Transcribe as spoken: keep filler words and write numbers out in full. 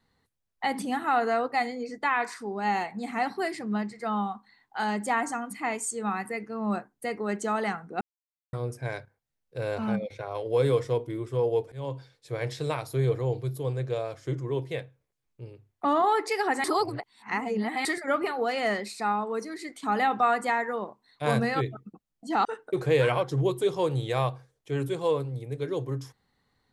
哎，挺好的，我感觉你是大厨哎，你还会什么这种呃家乡菜系吗？再跟我再给我教两个。香菜，呃，还嗯，有啥？我有时候，比如说我朋友喜欢吃辣，所以有时候我们会做那个水煮肉片。嗯，哦，这个好像说过没？哎，原来吃煮肉片我也烧，我就是调料包加肉，我哎，没有对，调。就可以。然后只不过最后你要，就是最后你那个肉不是出。